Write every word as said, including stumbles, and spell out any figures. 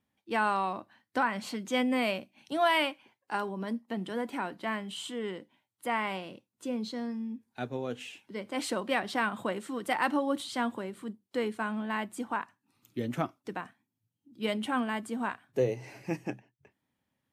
要短时间内，因为呃，我们本周的挑战是在健身 Apple Watch 不对，在手表上回复，在 Apple Watch 上回复对方垃圾话，原创对吧？原创垃圾话，对。